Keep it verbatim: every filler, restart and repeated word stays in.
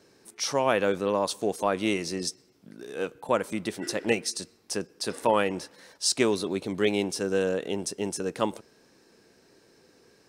tried over the last four or five years is uh, quite a few different techniques to, to, to find skills that we can bring into the, into, into the company.